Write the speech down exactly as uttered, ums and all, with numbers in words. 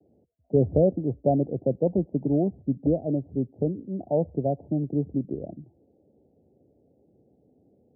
Der Schädel ist damit etwa doppelt so groß wie der eines rezenten, ausgewachsenen Grizzlybären.